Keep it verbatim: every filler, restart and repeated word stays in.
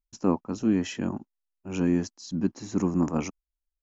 Często okazuje się, że jest zbyt zrównoważony.